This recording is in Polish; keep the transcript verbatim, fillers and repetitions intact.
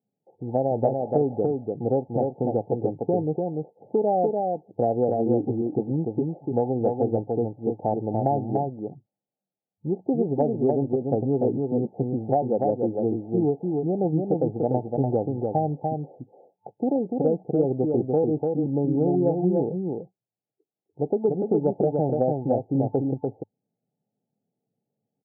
zwana Dachfelder, mroczna księga potencjalnych, która sprawia, że jej użytkownicy mogą zachować kwestię karną magię. Niektórzy z was wierzą bezprawnie, że istnieje przeciwwaga dla tej złej siły, mianowicie tak zwana księga Winchanci, której treści jak do tej pory filmy nie ujawniły. Dlatego dzisiaj zapraszam was na film